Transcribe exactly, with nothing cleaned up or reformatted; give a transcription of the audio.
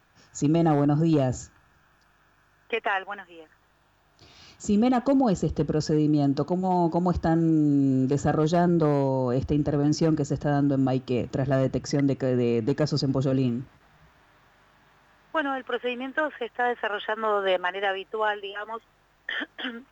Ximena, buenos días. ¿Qué tal? Buenos días. Ximena, ¿cómo es este procedimiento? ¿Cómo, cómo están desarrollando esta intervención que se está dando en Maiqué tras la detección de, de, de casos en Pollolín? Bueno, el procedimiento se está desarrollando de manera habitual, digamos,